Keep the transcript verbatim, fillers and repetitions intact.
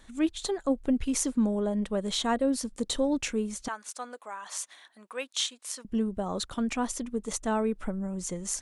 reached an open piece of moorland where the shadows of the tall trees danced on the grass and great sheets of bluebells contrasted with the starry primroses.